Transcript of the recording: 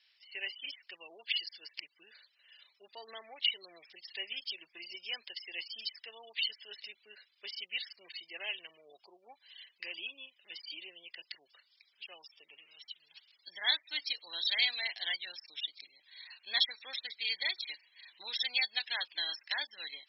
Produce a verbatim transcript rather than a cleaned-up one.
Всероссийского общества слепых, уполномоченному представителю президента Всероссийского общества слепых по Сибирскому федеральному округу Галине Васильевне Котрук. Пожалуйста, Галина Васильевна. Здравствуйте, уважаемые радиослушатели. В наших прошлых передачах мы уже неоднократно рассказывали